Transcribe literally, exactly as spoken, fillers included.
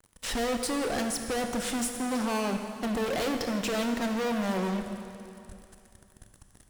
fell to and spread the feast in the hall, and they ate and drank and were merry.